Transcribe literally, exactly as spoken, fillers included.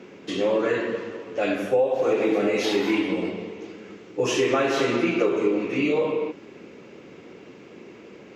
Signore, dal fuoco e rimanesse vivo. O si è mai sentito che un Dio